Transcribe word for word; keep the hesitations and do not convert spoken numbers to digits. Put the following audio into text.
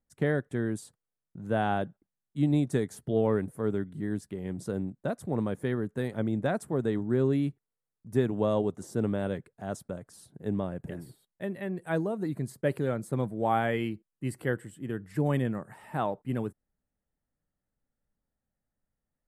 characters that you need to explore in further Gears games. And that's one of my favorite things. I mean, that's where they really did well with the cinematic aspects, in my opinion. Yes. And and I love that you can speculate on some of why these characters either join in or help. You know, with